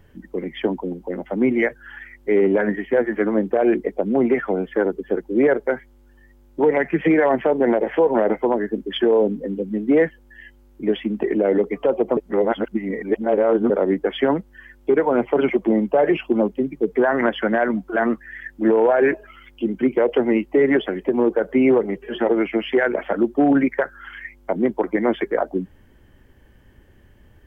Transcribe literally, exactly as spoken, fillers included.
de conexión con, con la familia. Eh, las necesidades de salud mental están muy lejos de ser, de ser cubiertas. Bueno, hay que seguir avanzando en la reforma, la reforma que se empezó en, en dos mil diez, los, la, lo que está tratando de lograr es la rehabilitación, pero con esfuerzos suplementarios, con un auténtico plan nacional, un plan global que implica a otros ministerios, al sistema educativo, al Ministerio de Desarrollo Social, a salud pública, también, porque no se queda